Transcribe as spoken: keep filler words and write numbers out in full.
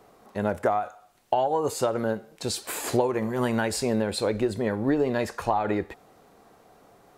and I've got all of the sediment just floating really nicely in there, so it gives me a really nice cloudy appearance.